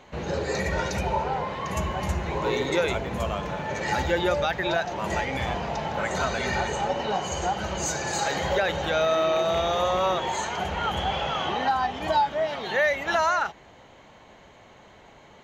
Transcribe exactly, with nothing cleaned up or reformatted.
ஐயோ ஐயோ battle line கரெக்டாக லைன் ஐயா ஐயா ஏய் இல்லா